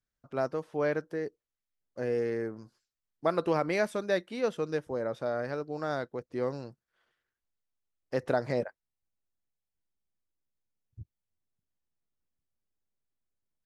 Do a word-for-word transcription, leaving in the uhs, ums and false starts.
Plato fuerte. eh, bueno, ¿tus amigas son de aquí o son de fuera? O sea, ¿es alguna cuestión extranjera?